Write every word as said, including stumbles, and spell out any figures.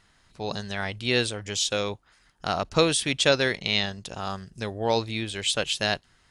and their ideas are just so uh, opposed to each other, and um, their worldviews are such that